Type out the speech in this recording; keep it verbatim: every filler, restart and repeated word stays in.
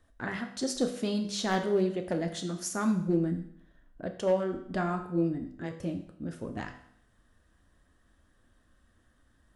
I have just a faint, shadowy recollection of some woman, a tall, dark woman, I think, before that.